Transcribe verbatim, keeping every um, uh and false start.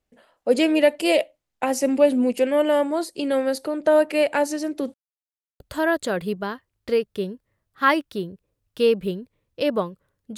Oye, mira que hace pues mucho no hablábamos y no me has contado qué haces en tu... ପଥର ଚଢ଼ିବା, trekking, hiking, caving ଏବଂ